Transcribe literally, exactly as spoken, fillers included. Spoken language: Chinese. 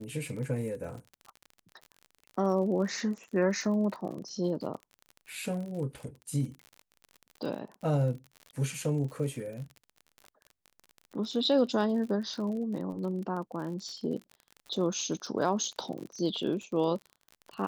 你是什么专业的？呃，我是学生物统计的。生物统计。对。呃，不是生物科学。不是，这个专业跟生物没有那么大关系，就是主要是统计，只是说它